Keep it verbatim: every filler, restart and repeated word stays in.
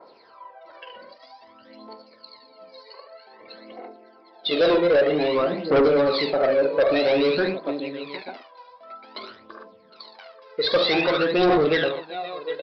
Chicken अभी ready नहीं हुआ है, थोड़ी देर और इसी पकने रहेंगे। इसको सिम कर देते हैं और थोड़ी देर